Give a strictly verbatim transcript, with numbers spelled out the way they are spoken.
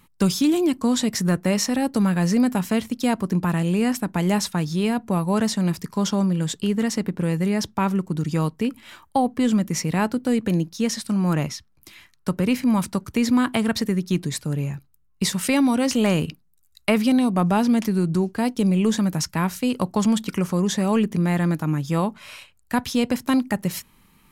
Το χίλια εννιακόσια εξήντα τέσσερα το μαγαζί μεταφέρθηκε από την παραλία στα παλιά σφαγεία που αγόρασε ο ναυτικός όμιλος Ύδρας επί προεδρίας Παύλου Κουντουριώτη, ο οποίος με τη σειρά του το υπενοικίασε στον Μορές. Το περίφημο αυτό κτίσμα έγραψε τη δική του ιστορία. Η Σοφία Μορές λέει: «Έβγαινε ο μπαμπάς με την ντουντούκα και μιλούσε με τα σκάφη, ο κόσμος κυκλοφορούσε όλη τη μέρα με τα μαγιό, κάποιοι έπεφταν κατευθείαν